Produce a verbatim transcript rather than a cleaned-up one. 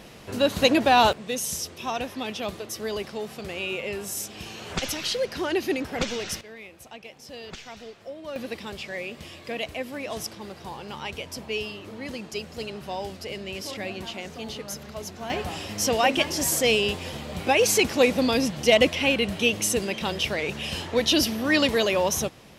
The thing about this part of my job that's really cool for me is it's actually kind of an incredible experience. I get to travel all over the country, go to every Oz Comic Con. I get to be really deeply involved in the Australian Championships of Cosplay. So I get to see basically the most dedicated geeks in the country, which is really, really awesome.